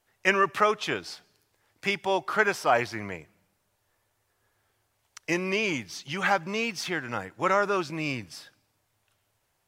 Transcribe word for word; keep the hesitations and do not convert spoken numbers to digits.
in reproaches, people criticizing me. In needs, you have needs here tonight. What are those needs?